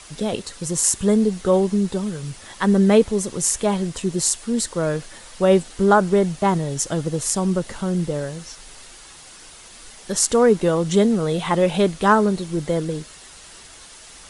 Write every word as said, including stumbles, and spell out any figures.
The gate was a splendid golden dome, and the maples that were scattered through the spruce grove waved blood-red banners over the sombre cone-bearers. The Story Girl generally had her head garlanded with their leaf.